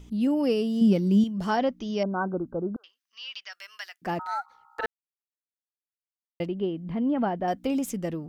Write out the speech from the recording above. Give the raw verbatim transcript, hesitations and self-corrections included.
ಯುಎಇಯಲ್ಲಿ ಭಾರತೀಯ ನಾಗರಿಕರಿಗೆ ನೀಡಿದ ಬೆಂಬಲಕ್ಕಾಗಿ ಧನ್ಯವಾದ ತಿಳಿಸಿದರು.